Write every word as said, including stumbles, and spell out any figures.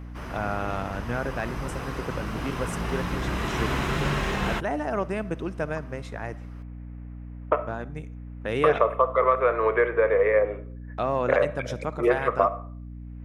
آه نعرض عليك مثلا ان انت تبقى المدير بس مديرك يمشي في الشغل، هتلاقي لا اراديا بتقول تمام ماشي عادي. فاهمني؟ مش فهي هتفكر مثلا إن مدير ده العيال اه لا انت مش هتفكر في حاجه، انت يصرف